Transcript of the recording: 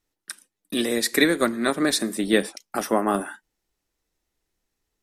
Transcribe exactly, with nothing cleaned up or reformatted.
Le escribe con enorme sencillez a su amada.